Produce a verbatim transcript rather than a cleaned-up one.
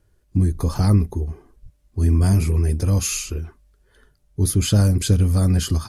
Mój kochanku, mój mężu najdroższy, usłyszałem przerywane szlochami